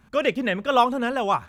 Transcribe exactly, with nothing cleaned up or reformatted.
ก็เด็กที่ไหนมันก็ร้องเท่านั้นแหละว่ะ